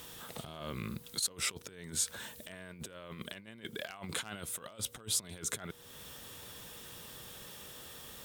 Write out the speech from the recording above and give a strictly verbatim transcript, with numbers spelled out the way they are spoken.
um, social things, and um, and then it, the album kind of, for us personally, has kind of